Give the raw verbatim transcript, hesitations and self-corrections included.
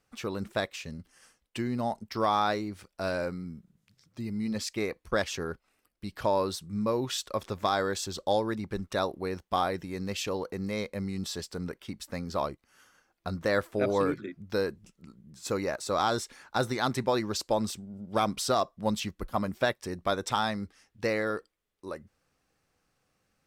actual infection do not drive um, the immune escape pressure, because most of the virus has already been dealt with by the initial innate immune system that keeps things out. And therefore, Absolutely. the so yeah, so as as the antibody response ramps up, once you've become infected, by the time they're like